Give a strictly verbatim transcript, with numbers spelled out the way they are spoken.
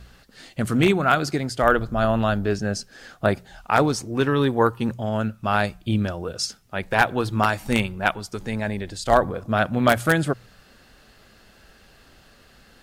And for me, when I was getting started with my online business, like I was literally working on my email list. Like that was my thing. That was the thing I needed to start with. My, when my friends were